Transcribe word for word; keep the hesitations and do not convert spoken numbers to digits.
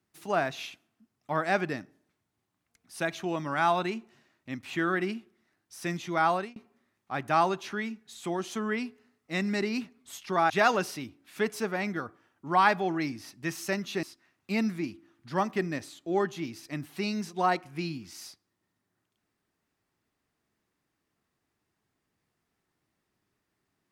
flesh are evident. Sexual immorality, impurity, sensuality, idolatry, sorcery, enmity, strife, jealousy, fits of anger, rivalries, dissensions, envy, drunkenness, orgies, and things like these.